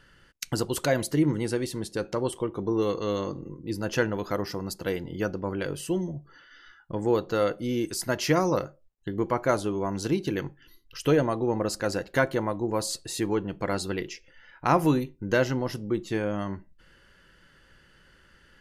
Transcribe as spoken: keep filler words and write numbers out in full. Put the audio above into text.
Запускаем стрим вне зависимости от того, сколько было э, изначального хорошего настроения. Я добавляю сумму. Вот, э, и сначала как бы показываю вам, зрителям, что я могу вам рассказать, как я могу вас сегодня поразвлечь. А вы даже, может быть, э,